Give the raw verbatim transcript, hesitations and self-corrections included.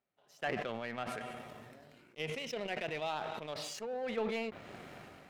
したいと思います。えー、聖書の中ではこの小預言